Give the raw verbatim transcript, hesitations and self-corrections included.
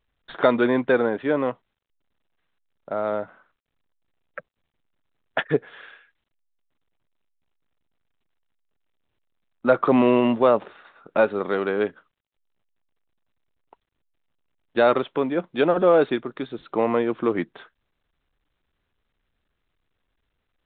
Buscando en internet, ¿sí o no? Ah, la Commonwealth. Ah, eso es re breve. ¿Ya respondió? Yo no lo voy a decir porque eso es como medio flojito.